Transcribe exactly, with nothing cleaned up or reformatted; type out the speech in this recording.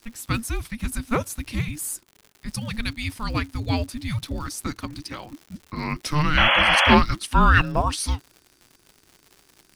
expensive? Because if that's the case, it's only going to be for, like, the well-to-do tourists that come to town. Uh, tell you, because it's got, it's very immersive.